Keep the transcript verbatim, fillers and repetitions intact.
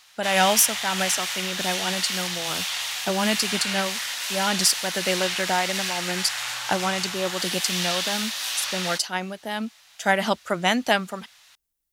but I also found myself thinking, but I wanted to know more. I wanted to get to know beyond just whether they lived or died in the moment. I wanted to be able to get to know them, spend more time with them, try to help prevent them from